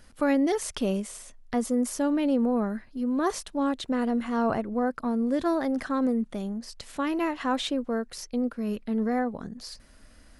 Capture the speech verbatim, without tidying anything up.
For in this case, as in so many more, you must watch Madam How at work on little and common things to find out how she works in great and rare ones.